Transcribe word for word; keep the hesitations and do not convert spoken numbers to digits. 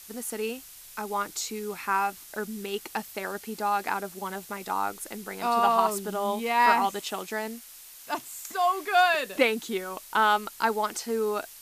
in the city, I want to have or make a therapy dog out of one of my dogs and bring him oh, to the hospital yes. for all the children. That's so good. Thank you. Um, I want to